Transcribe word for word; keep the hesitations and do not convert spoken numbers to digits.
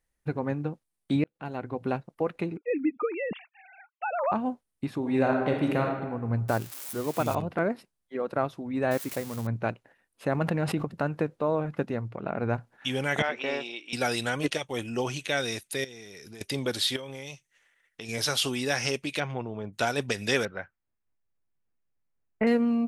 recomiendo ir a largo plazo porque el Bitcoin es abajo y subida épica y monumental. Luego para abajo otra vez y otra subida épica y monumental. Se ha mantenido así constante todo este tiempo, la verdad. Y ven acá, que... y, y la dinámica pues lógica de, este, de esta inversión es en esas subidas épicas monumentales vender, ¿verdad? Eh,